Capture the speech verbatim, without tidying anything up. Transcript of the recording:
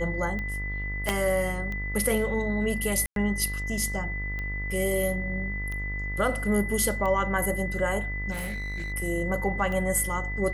ambulante, uh, mas tenho um amigo que é extremamente desportista, que, pronto, que me puxa para o lado mais aventureiro, não é? E que me acompanha nesse lado. O outro